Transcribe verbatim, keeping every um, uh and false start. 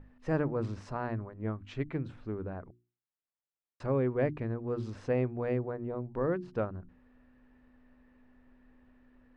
Said it was a sign when young chickens flew that way. So he reckoned it was the same way when young birds done it.